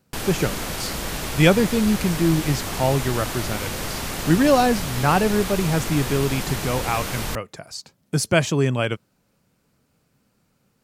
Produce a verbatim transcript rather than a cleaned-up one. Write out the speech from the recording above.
the show notes. The other thing you can do is call your representatives. We realize not everybody has the ability to go out and protest, especially in light of